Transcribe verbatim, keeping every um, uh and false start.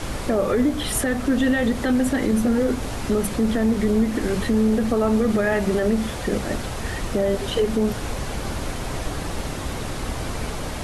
Ya öyle kişisel projeler cidden mesela insanı nasıl diyeyim, kendi günlük rutininde falan böyle bayağı dinamik tutuyor bence. Yani şey bu